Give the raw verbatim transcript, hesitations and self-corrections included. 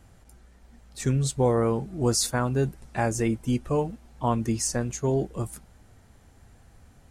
Toomsboro was founded as a depot on the Central of